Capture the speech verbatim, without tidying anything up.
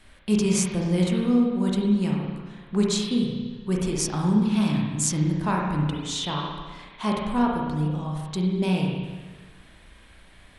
It is the literal wooden yoke which he, with his own hands in the carpenter's shop, had probably often made.